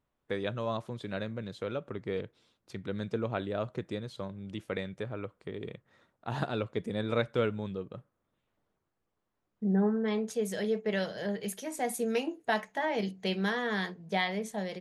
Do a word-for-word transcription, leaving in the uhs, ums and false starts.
medidas no van a funcionar en Venezuela porque simplemente los aliados que tiene son diferentes a los que, a, a los que tiene el resto del mundo, pues. No manches, oye, pero eh, es que, o sea, sí me impacta el tema ya de saber